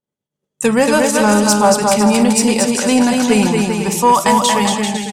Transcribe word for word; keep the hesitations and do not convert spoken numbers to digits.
The river flows by the community of Kleena Kleen before entering